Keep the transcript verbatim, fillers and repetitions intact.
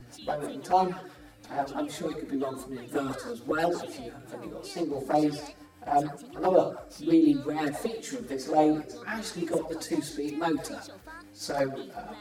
spare any time. Um, I'm sure it could be run from an inverter as well if you've only got single phase. Um, another really rare feature of this lathe is it's actually got the two-speed motor. So uh,